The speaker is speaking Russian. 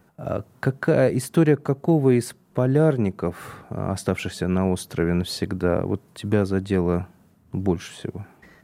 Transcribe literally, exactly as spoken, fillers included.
Какая история какого из полярников, оставшихся на острове навсегда, вот тебя задела больше всего?